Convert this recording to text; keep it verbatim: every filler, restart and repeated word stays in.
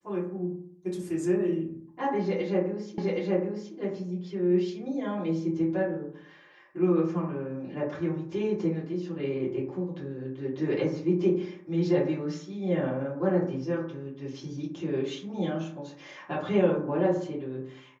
pour le coup, que tu faisais et Ah mais j'a j'avais aussi j'a j'avais aussi de la physique, heu, chimie, hein, mais c'était pas le le enfin le la priorité était notée sur les les cours de de de S V T. Mais j'avais aussi, heu, voilà, des heures de de physique, heu, chimie, hein, je pense. Après, heu, voilà, c'est le